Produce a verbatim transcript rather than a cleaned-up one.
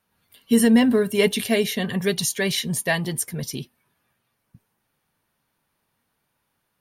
He is a member of the Education and Registration Standards Committee.